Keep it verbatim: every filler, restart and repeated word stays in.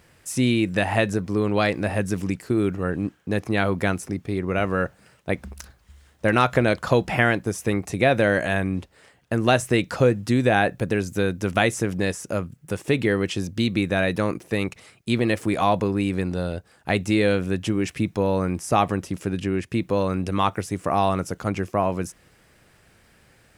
see the heads of Blue and White and the heads of Likud, or Netanyahu, Gantz, Lipid, whatever, like they're not going to co-parent this thing together. And unless they could do that, but there's the divisiveness of the figure, which is Bibi, that I don't think, even if we all believe in the idea of the Jewish people and sovereignty for the Jewish people and democracy for all, and it's a country for all of its